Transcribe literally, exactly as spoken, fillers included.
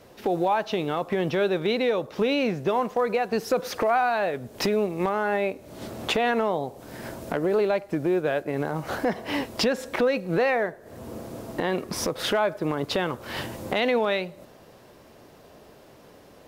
For watching. I hope you enjoyed the video. Please don't forget to subscribe to my channel. I really like to do that, you know. Just click there and subscribe to my channel. Anyway,